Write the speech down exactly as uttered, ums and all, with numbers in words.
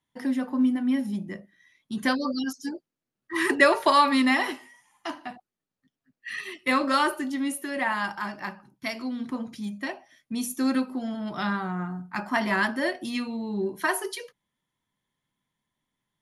que eu já comi na minha vida. Então eu gosto deu fome, né? Eu gosto de misturar a a pego um pão pita, misturo com a a coalhada e o faço tipo